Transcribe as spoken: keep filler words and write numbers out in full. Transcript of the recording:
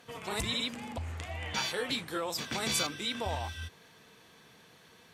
I heard you girls were playing some b-ball.